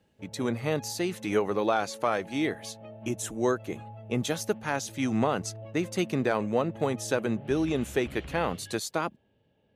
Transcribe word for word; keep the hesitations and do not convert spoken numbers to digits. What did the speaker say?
to enhance safety over the last five years. It's working. In just the past few months, they've taken down one point seven billion fake accounts to stop